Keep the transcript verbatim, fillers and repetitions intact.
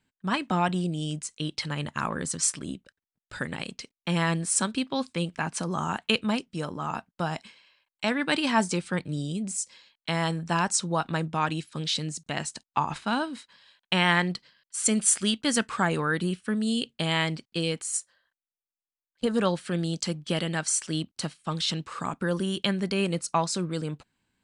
My body needs eight to nine hours of sleep per night. And some people think that's a lot. It might be a lot, but everybody has different needs. And that's what my body functions best off of. And since sleep is a priority for me and it's pivotal for me to get enough sleep to function properly in the day, and it's also really important